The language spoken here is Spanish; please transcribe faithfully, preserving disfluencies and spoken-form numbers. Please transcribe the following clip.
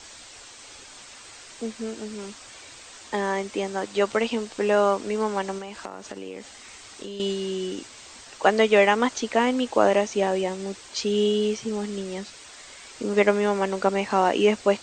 Ujú, ujú. Ah, entiendo. Yo, por ejemplo, mi mamá no me dejaba salir. Y cuando yo era más chica en mi cuadra sí había muchísimos niños. Pero mi mamá nunca me dejaba. Y después